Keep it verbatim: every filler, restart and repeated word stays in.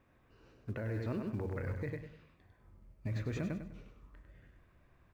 তাৰ ৰিজন হ'ব পাৰে। Okay, next question,